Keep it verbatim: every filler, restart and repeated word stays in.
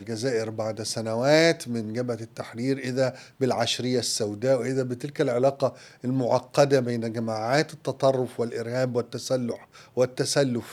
الجزائر بعد سنوات من جبهة التحرير إذا بالعشرية السوداء وإذا بتلك العلاقة المعقدة بين جماعات التطرف والإرهاب والتسلح والتسلف